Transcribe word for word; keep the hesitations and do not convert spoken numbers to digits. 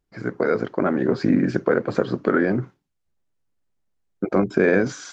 que se puede hacer con amigos y se puede pasar súper bien. Entonces,